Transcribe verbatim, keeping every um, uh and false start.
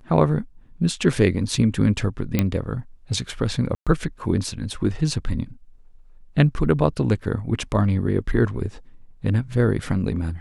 However, Mister Fagin seemed to interpret the endeavor as expressing a perfect coincidence with his opinion, and put about the liquor which Barney reappeared with in a very friendly manner.